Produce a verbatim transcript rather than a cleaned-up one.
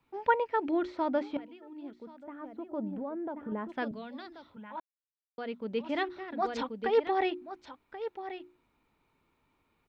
कम्पनीका बोर्ड सदस्यहरूले उनीहरूको चासोको द्वन्द खुलासा गर्न गरेको देखेर म छक्कै परे म छक्कै परे